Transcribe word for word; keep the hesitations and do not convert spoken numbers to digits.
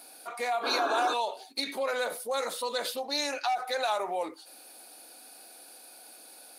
que había dado y por el esfuerzo de subir a aquel árbol.